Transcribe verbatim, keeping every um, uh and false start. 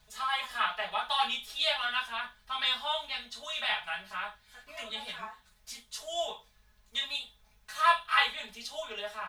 ใช่ค่ะแต่ว่าตอนนี้เที่ยงแล้วนะคะทำไมห้องยังชุ่ยแบบนั้นคะนี่หนูยังเห็นทิชชู่ยังมีคราบไออยู่ในทิชชู่อยู่เลยค่ะ